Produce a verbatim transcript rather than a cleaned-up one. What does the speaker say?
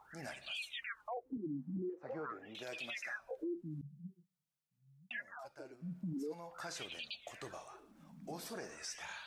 になります。先ほど読んでいただきました語るその箇所での言葉は恐れでした。